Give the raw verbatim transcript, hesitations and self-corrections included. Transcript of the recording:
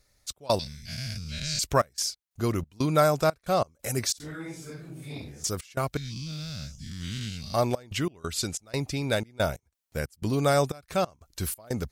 Squalor price. Go to Blue Nile dot com and experience the convenience of shopping online jeweler since nineteen ninety-nine. That's Blue Nile dot com to find the